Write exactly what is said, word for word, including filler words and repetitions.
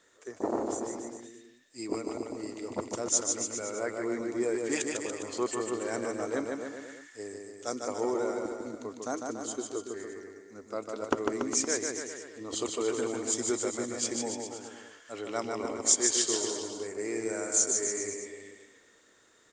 Y bueno, y el Hospital San Luis, la verdad que hoy es un día de fiesta para nosotros, Leandro Nalem, eh, tantas obras importantes, ¿no es cierto?, que de parte de la provincia, y, y nosotros desde el municipio también hicimos, arreglamos los accesos, veredas, eh,